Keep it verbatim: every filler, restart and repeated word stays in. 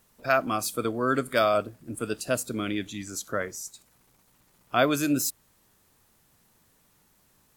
Patmos for the word of God and for the testimony of Jesus Christ. I was in the